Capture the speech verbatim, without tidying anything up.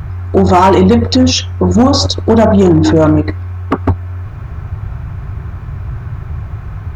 oval-elliptisch, wurst- oder birnenförmig.